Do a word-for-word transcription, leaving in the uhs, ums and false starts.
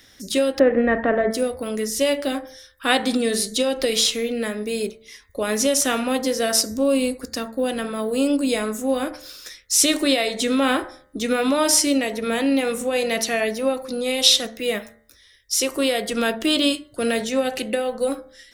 Joto linatarajiwa kuongezeka hadi nyuzi joto ishirini na mbili. Kuanzia saa moja za asubuhi kutakuwa na mawingu ya mvua. Siku ya Ijumaa, Jumamosi na Jumanne mvua inatarajiwa kunyesha pia. Siku ya Jumapili kuna jua kidogo